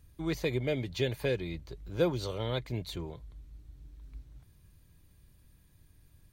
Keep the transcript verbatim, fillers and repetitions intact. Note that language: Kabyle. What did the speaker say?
Wit agmam ǧǧan Farid, d awezɣi ad k-nettu.